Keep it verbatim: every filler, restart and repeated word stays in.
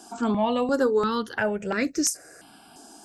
from all over the world. I would like to